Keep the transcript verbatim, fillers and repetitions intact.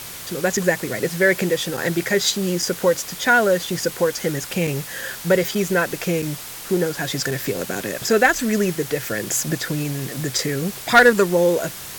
That's exactly right. It's very conditional. And because she supports T'Challa, she supports him as king. But if he's not the king, who knows how she's going to feel about it. So that's really the difference between the two. Part of the role of